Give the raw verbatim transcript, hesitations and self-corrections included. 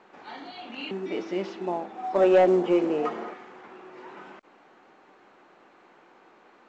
This is more Korean jelly.